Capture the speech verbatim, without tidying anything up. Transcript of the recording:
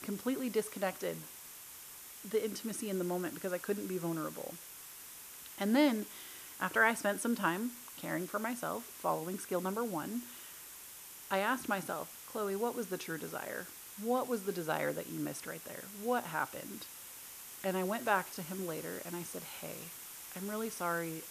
completely disconnected the intimacy in the moment because I couldn't be vulnerable. And then after I spent some time caring for myself, following skill number one, I asked myself, Chloe, what was the true desire? What was the desire that you missed right there? What happened? And I went back to him later and I said, hey, I'm really sorry